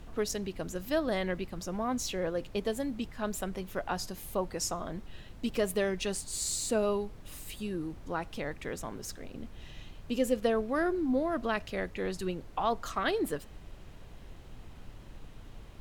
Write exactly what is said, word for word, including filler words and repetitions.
person becomes a villain or becomes a monster, like it doesn't become something for us to focus on because there are just so few black characters on the screen. Because if there were more black characters doing all kinds of